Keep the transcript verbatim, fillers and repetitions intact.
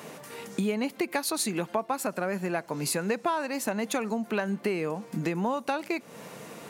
Y en este caso, si los papas a través de la Comisión de Padres han hecho algún planteo, de modo tal que